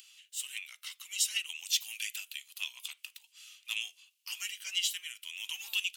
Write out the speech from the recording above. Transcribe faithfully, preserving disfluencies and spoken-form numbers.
ソ連が核ミサイルを持ち込んでいたということが分かったと。だもうアメリカにしてみると喉元に